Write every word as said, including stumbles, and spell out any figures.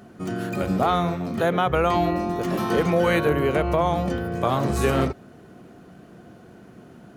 Me demandait ma blonde, et moi de lui répondre, pense-y un